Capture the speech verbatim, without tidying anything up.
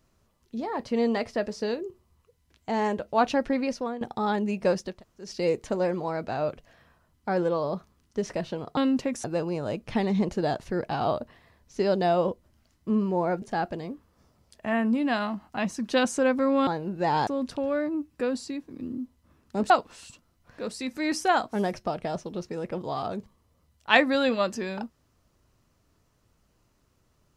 yeah, tune in next episode and watch our previous one on the Ghost of Texas State to learn more about our little discussion on Texas that we like kind of hinted at throughout, so you'll know more of what's happening. And you know, I suggest that everyone on that little tour go see for Ghost. Go see for yourself. Our next podcast will just be like a vlog. I really want to.